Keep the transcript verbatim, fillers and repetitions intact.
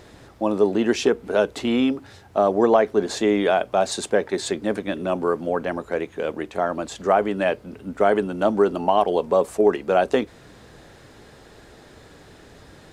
one of the leadership uh, team, uh, we're likely to see, uh, I suspect, a significant number of more Democratic uh, retirements, driving that, driving the number in the model above forty. But I think